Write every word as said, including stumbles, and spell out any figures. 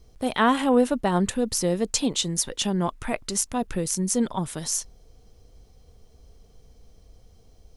They are, however, bound to observe attentions which are not practiced by persons in office.